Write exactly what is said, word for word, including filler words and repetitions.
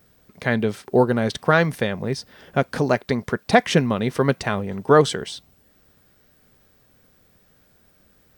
kind of organized crime families, uh, collecting protection money from Italian grocers.